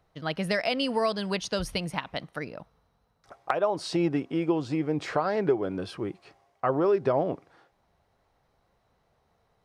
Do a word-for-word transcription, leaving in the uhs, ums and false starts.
Like, is there any world in which those things happen for you? I don't see the Eagles even trying to win this week. I really don't.